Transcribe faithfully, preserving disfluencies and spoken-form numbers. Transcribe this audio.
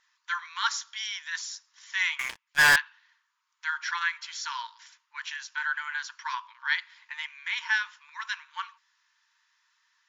there must be this thing that they're trying to solve, which is better known as a problem, right? And they may have more than one